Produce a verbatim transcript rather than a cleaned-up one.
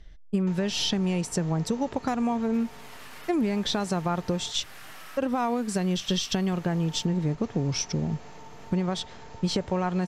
Im wyższe miejsce w łańcuchu pokarmowym, tym większa zawartość trwałych zanieczyszczeń organicznych w jego tłuszczu. Ponieważ misie polarne